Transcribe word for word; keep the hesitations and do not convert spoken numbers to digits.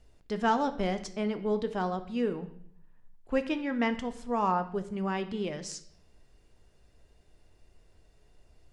Develop it and it will develop you. Quicken your mental throb with new ideas.